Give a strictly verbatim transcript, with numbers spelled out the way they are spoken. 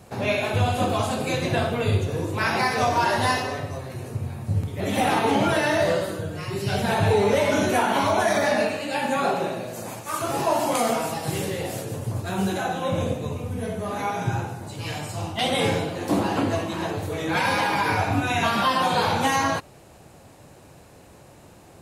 Eh, ojo-ojo kok sekir tidak boleh. Makan coklatnya. Tidak boleh. Tidak boleh. Tidak boleh. Ini kan jawab. Aku cover. Kamu tidak boleh. Ini. Makan coklatnya.